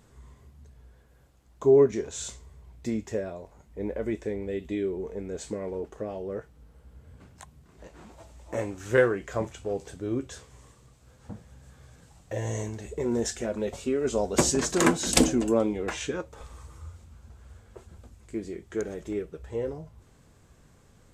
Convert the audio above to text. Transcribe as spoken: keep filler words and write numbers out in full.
Gorgeous detail in everything they do in this Marlowe Prowler, and very comfortable to boot. And in this cabinet here is all the systems to run your ship. Gives you a good idea of the panel.